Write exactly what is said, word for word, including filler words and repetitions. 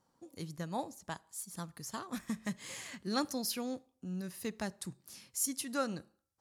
évidemment, c'est pas si simple que ça. L'intention ne fait pas tout. Si tu donnes